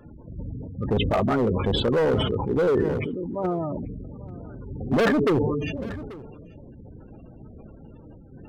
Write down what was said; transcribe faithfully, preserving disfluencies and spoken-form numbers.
מבקש פעמיים, מבקש שלוש, וכולי, יש לו מה... לכי תראו.